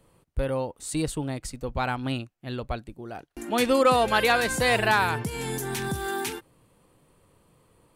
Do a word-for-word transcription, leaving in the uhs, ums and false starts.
pero sí es un éxito para mí en lo particular. Muy duro, María Becerra.